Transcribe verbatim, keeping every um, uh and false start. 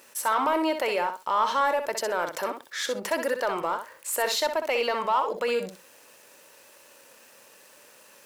सामान्यतया आहारपचनार्थं शुद्धघृतं वा सर्षपतैलं वा उपयुज्य